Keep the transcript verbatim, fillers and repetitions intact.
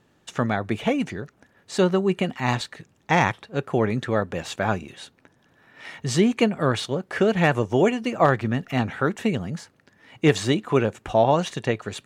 from our behavior so that we can ask, act according to our best values. Zeke and Ursula could have avoided the argument and hurt feelings if Zeke would have paused to take responsibility